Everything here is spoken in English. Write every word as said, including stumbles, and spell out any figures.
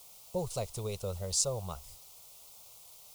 Both like to wait on her so much.